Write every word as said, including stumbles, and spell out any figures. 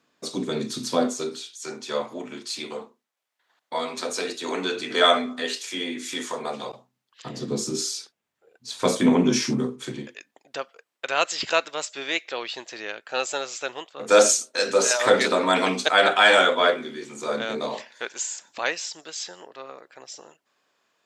ist gut, wenn die zu zweit sind, sind ja Rudeltiere. Und tatsächlich, die Hunde, die lernen echt viel, viel voneinander. Also das ist, ist fast wie eine Hundeschule für die. Da, da hat sich gerade was bewegt, glaube ich, hinter dir. Kann das sein, dass es dein Hund war? Das, äh, das ja, könnte okay. dann mein Hund, einer, einer der beiden gewesen sein, ja. Genau. Ist weiß ein bisschen, oder kann das sein?